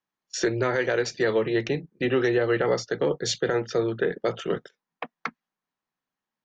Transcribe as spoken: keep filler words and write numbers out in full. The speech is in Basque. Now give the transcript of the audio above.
Sendagai garestiago horiekin diru gehiago irabazteko esperantza dute batzuek.